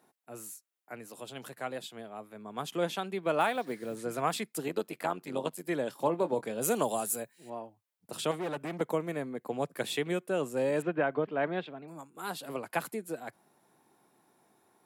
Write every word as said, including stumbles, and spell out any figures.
אז אני זוכר שאני מחכה לי השמירה, וממש לא ישנתי בלילה בגלל זה, זה ממש הטריד אותי, קמתי, לא רציתי לאכול בבוקר, איזה נורא זה. וואו. תחשוב ילדים בכל מיני מקומות קשים יותר, זה איזה דאגות להם יש, ואני ממש, אבל לקחתי את זה,